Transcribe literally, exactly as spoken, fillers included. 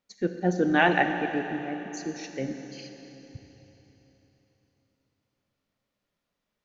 ist für Personalangelegenheiten zuständig.